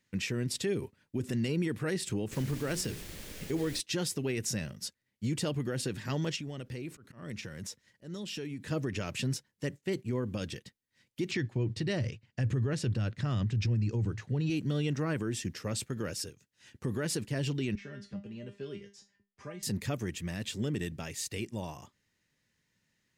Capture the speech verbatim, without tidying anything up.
Insurance too, with the Name Your Price tool from Progressive. It works just the way it sounds. You tell Progressive how much you want to pay for car insurance, and they'll show you coverage options that fit your budget. Get your quote today at Progressive dot com to join the over twenty-eight million drivers who trust Progressive. Progressive Casualty Insurance Company and Affiliates. Price and coverage match limited by state law.